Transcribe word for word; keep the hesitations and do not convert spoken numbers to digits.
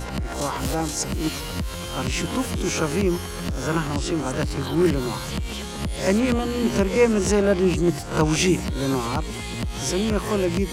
או עמדה מקצועית, על שיתוף תושבים, אז אנחנו עושים ועדת היגוי לנוער. אני, אם אני מתרגם את זה לתאוג'יה לנוער, אז אני יכול להגיד